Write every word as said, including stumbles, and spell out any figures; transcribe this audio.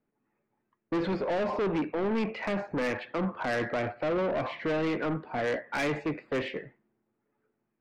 This was also the only Test match umpired by fellow Australian umpire Isaac Fisher.